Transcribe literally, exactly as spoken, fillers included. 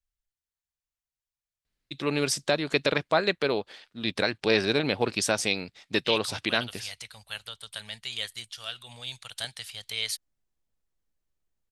título universitario que te respalde, pero literal puedes ser el mejor quizás en de todos Eh, los concuerdo, aspirantes. fíjate, concuerdo totalmente y has dicho algo muy importante, fíjate eso.